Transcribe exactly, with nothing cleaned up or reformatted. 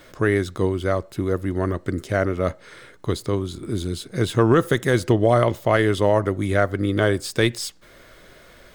Prayers goes out to everyone up in Canada, because those is as, as horrific as the wildfires are that we have in the United States.